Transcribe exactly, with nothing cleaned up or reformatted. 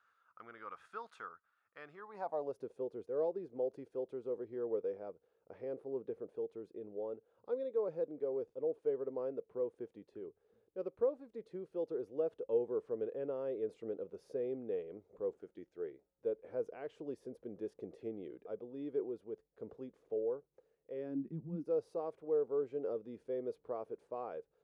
I'm going to go to Filter, and here we have our list of filters. There are all these multi-filters over here where they have a handful of different filters in one. I'm going to go ahead and go with an old favorite of mine, the Pro fifty-two. Now, the Pro fifty-two filter is left over from an N I instrument of the same name, Pro fifty-three, that has actually since been discontinued. I believe it was with Complete four, and it was a software version of the famous Prophet five.